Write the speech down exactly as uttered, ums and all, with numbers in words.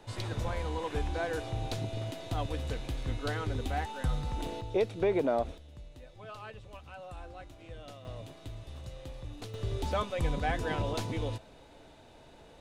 See the plane a little bit better uh, with the, the ground in the background. It's big enough. Yeah, well, I just want, I, I like the, uh, something in the background to let people